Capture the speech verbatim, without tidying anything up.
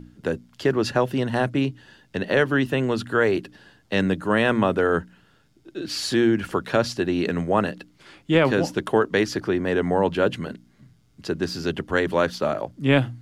The kid was healthy and happy, and everything was great, and the grandmother sued for custody and won it. Yeah, because well, the court basically made a moral judgment. Said this is a depraved lifestyle. Yeah.